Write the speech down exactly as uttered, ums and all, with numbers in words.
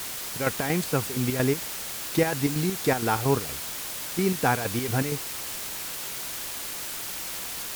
र times of इन्डियाले क्या दिल्ली क्या लाहोरलाई तीन तारा दिए भने